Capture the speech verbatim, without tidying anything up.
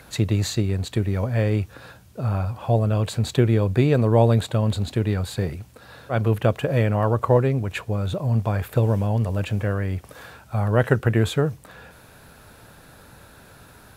C D C in Studio A, uh, Hall and Oates in Studio B, and the Rolling Stones in Studio C. I moved up to A and R Recording, which was owned by Phil Ramone, the legendary uh, record producer.